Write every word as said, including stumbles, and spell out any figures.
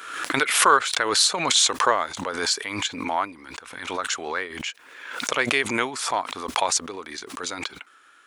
And at first I was so much surprised by this ancient monument of intellectual age that I gave no thought to the possibilities it presented.